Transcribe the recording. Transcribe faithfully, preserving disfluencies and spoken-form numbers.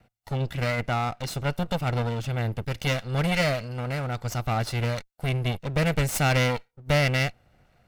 concreta e soprattutto farlo velocemente, perché morire non è una cosa facile, quindi è bene pensare bene